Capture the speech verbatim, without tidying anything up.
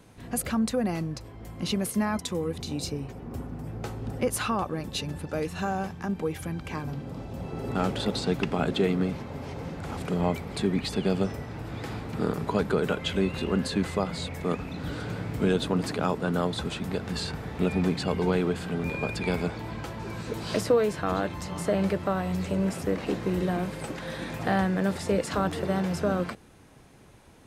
has come to an end and she must now tour of duty. It's heart-wrenching for both her and boyfriend Callum. I've just had to say goodbye to Jamie after our two weeks together. Uh, I'm quite gutted actually because it went too fast, but really I just wanted to get out there now so she can get this eleven weeks out of the way with and we can get back together. It's always hard saying goodbye and things to the people you love, um, and obviously it's hard for them as well.